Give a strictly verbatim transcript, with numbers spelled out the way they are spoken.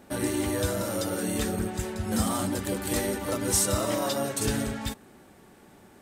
नानक के प्रभ साथ